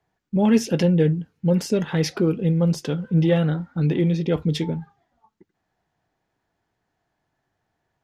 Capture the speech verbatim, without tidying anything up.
Morris attended Muenster High School in Muenster, Indiana and the University of Michigan.